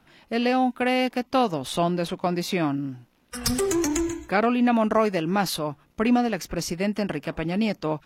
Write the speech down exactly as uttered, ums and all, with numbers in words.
El león cree que todos son de su condición. Carolina Monroy del Mazo, prima del expresidente Enrique Peña Nieto,